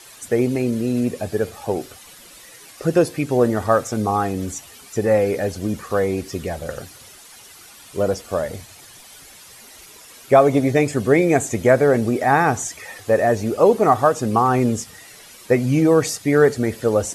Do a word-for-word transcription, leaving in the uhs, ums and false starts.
So they may need a bit of hope. Put those people in your hearts and minds today as we pray together. Let us pray. God, we give you thanks for bringing us together, and we ask that as you open our hearts and minds, that your Spirit may fill us